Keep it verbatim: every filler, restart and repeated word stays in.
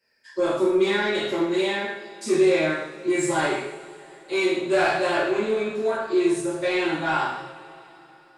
But from there and from there to there is like and that that when you import is the fan of God.